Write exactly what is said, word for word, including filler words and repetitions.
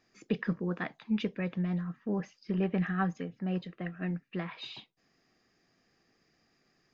despicable that gingerbread men are forced to live in houses made of their own flesh.